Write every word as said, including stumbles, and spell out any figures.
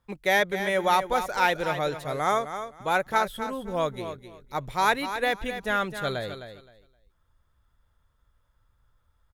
हम कैबमे वापस आबि रहल छलहुँ, बरखा शुरू भऽ गेल आ भारी ट्रैफिक जाम छलै।